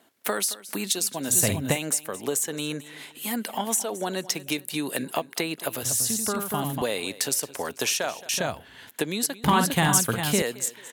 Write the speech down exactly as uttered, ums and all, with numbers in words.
First, we just want to say thanks for listening and also wanted to give you an update of a super fun way to support the show. The Music Podcast for Kids